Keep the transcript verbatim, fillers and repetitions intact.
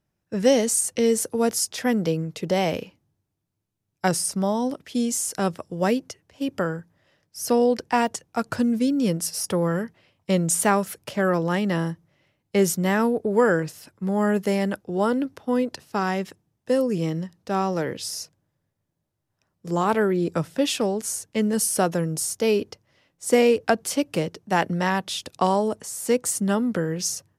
This is what's trending today. A small piece of white paper sold at a convenience store in South Carolina is now worth more than one point five billion dollars. Lottery officials in the southern state say a ticket that matched all six numbers